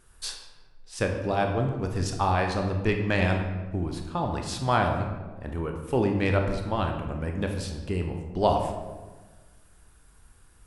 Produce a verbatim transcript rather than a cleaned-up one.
said Gladwin, with his eyes on the big man, who was calmly smiling, and who had fully made up his mind on a magnificent game of bluff.